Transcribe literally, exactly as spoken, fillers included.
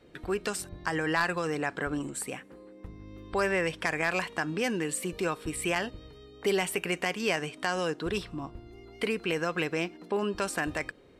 circuitos a lo largo de la provincia. Puede descargarlas también del sitio oficial de la Secretaría de Estado de Turismo, doble u doble u doble u punto santa cruz